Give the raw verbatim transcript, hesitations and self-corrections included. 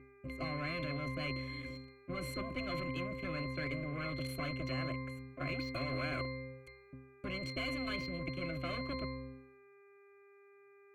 all right, I will say, was something of an influencer in the world of psychedelics, right? Oh, wow. But in two thousand nineteen, he became a vocal